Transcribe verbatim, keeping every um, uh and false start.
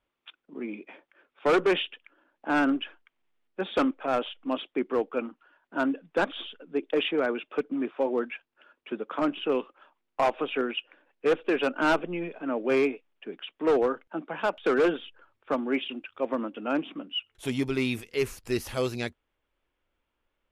refurbished, and this impasse must be broken. And that's the issue I was putting me forward to the council officers. If there's an avenue and a way to explore, and perhaps there is from recent government announcements. So you believe if this Housing Act